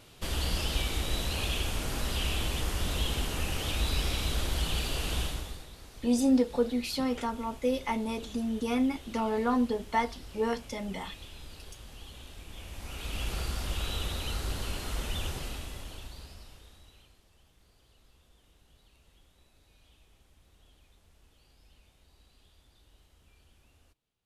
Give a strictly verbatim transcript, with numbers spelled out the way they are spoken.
L'usine de production est implantée à Nedlingen dans le land de Bade-Wurtemberg.